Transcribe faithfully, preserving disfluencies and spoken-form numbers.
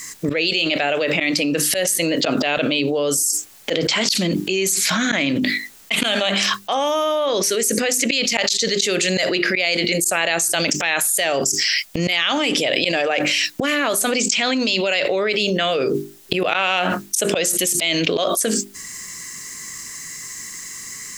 reading about aware parenting, the first thing that jumped out at me was that attachment is fine. And I'm like, oh, so we're supposed to be attached to the children that we created inside our stomachs by ourselves. Now I get it, you know, like, wow, somebody's telling me what I already know. You are supposed to spend lots of